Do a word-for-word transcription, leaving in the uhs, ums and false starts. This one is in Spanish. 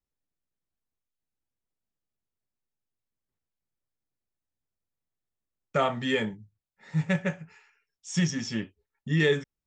También. Sí, sí, sí. Y es